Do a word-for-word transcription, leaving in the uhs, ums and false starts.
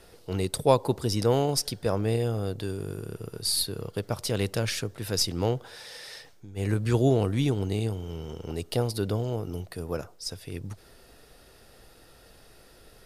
On est trois coprésidents, ce qui permet de se répartir les tâches plus facilement. Mais le bureau en lui, on est, on, on est quinze dedans, donc voilà, ça fait beaucoup.